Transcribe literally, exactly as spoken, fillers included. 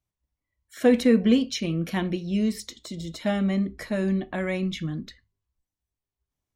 Photobleaching can be used to determine cone arrangement.